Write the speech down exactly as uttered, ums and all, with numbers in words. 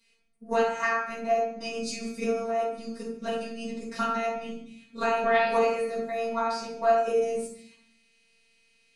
What happened that made you feel like you could, like you needed to come at me? Like, right. What is the brainwashing? What is